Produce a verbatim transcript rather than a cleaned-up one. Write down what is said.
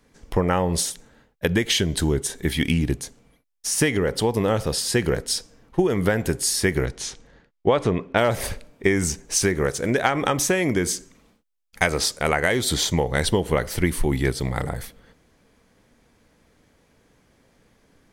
pronounced addiction to it if you eat it. Cigarettes. What on earth are cigarettes? Who invented cigarettes? What on earth is cigarettes? And I'm I'm saying this as a, like I used to smoke. I smoked for like three, four years of my life.